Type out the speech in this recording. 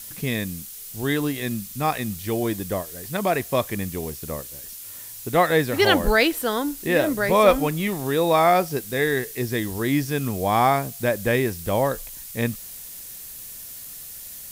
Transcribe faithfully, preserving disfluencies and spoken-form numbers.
can really in, not enjoy the dark days. Nobody fucking enjoys the dark days. The dark days are hard. You can hard. embrace them. You yeah, can embrace but them. When you realize that there is a reason why that day is dark, and